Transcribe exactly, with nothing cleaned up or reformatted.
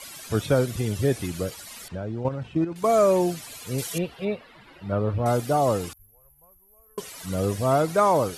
for seventeen fifty, but now you want to shoot a bow, eh, eh, eh. Another five dollars. Another five dollars.